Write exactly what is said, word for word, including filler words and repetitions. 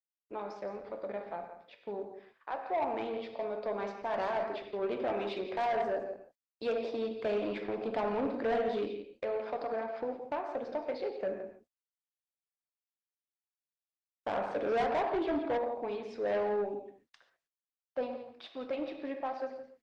Nossa, eu amo fotografar. Tipo, atualmente, como eu tô mais parada, tipo, literalmente em casa, e aqui tem, tipo, um quintal muito grande, eu fotografo pássaros, tu acredita? Pássaros. Eu até aprendi um pouco com isso. Eu tem, tipo, tem tipo de pássaros